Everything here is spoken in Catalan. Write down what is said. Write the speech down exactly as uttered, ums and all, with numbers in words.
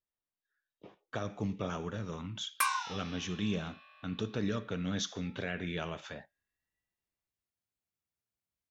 Cal complaure, doncs, la majoria en tot allò que no és contrari a la fe.